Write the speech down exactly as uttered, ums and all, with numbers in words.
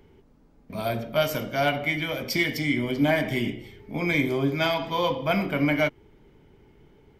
भाजपा सरकार की जो अच्छी अच्छी योजनाएं थी उन योजनाओं को बंद करने का